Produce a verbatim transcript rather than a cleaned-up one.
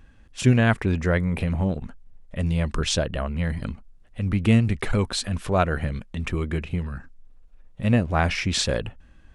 Soon after, the dragon came home, and the emperor sat down near him, and began to coax and flatter him into a good humor. And at last she said,